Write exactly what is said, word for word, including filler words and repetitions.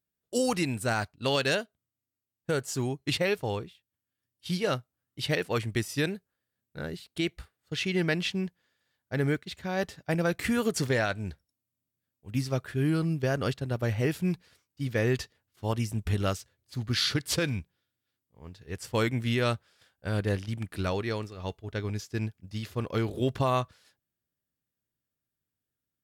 Odin sagt, Leute, hört zu, ich helfe euch. Hier, ich helfe euch ein bisschen. Ich gebe verschiedenen Menschen eine Möglichkeit, eine Walküre zu werden. Und diese Walküren werden euch dann dabei helfen, die Welt vor diesen Pillars zu beschützen. Und jetzt folgen wir äh, der lieben Claudia, unserer Hauptprotagonistin, die von Europa